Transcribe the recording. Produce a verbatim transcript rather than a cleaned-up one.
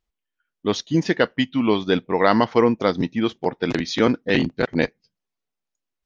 Los quince capítulos del programa fueron transmitidos por televisión e Internet.